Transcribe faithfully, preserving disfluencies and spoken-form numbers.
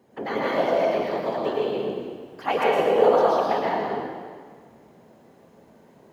นั่นเป็นปกติใครจะไปรู้ว่าเขาคิดแบบนั้น